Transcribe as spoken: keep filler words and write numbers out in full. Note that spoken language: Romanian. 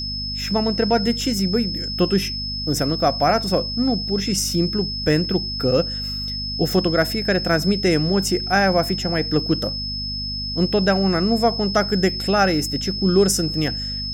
Și m-am întrebat de ce, zic, băi, totuși înseamnă că aparatul sau... Nu, pur și simplu pentru că o fotografie care transmite emoții, aia va fi cea mai plăcută. Întotdeauna nu va conta cât de clară este, ce culori sunt în ea.